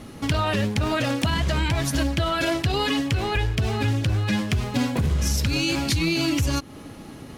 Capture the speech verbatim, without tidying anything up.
Дура, дура, потому что дура, дура, дура, дура, дура. Sweet dreams of